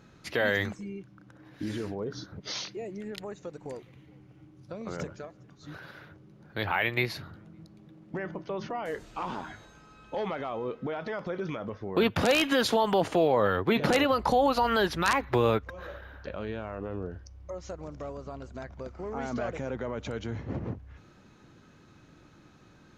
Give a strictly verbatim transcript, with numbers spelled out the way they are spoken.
Scary. Use your voice? Yeah, use your voice for the quote. Don't use okay. TikTok. See? Are we hiding these? Ramp up those fryers. Ah. Oh my god, wait, I think I played this map before. We played this one before. We yeah. played it when Cole was on his MacBook. Oh yeah, I remember. Bro said when bro was on his MacBook. Where were we I'm back, I had to grab my charger.